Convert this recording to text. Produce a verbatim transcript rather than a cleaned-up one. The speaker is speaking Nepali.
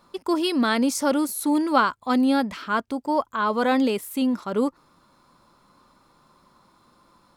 कोही मानिसहरू सुन वा अन्य धातुको आवरणले सिङहरू